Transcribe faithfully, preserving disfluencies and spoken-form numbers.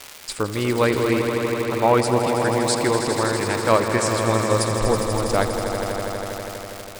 For me lately, I'm always looking for new skills to learn, and I felt like this is one of the most important ones I could.